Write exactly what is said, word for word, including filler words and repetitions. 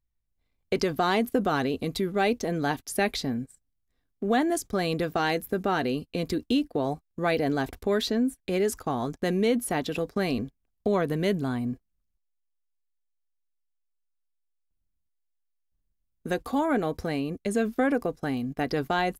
It divides the body into right and left sections. When this plane divides the body into equal right and left portions, it is called the mid-sagittal plane, or the midline. The coronal plane is a vertical plane that divides